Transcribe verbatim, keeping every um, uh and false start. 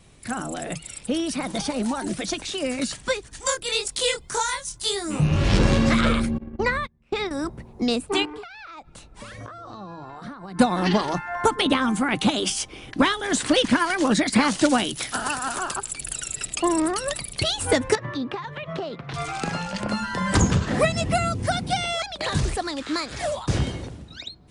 Collar. He's had the same one for six years. But look at his cute costume! Ah, not Coop, Mister Cat. Oh, how adorable. Put me down for a case. Growler's flea collar will just have to wait. Uh, uh, piece of cookie covered cake. Bring a girl cookie! Let me talk to someone with money.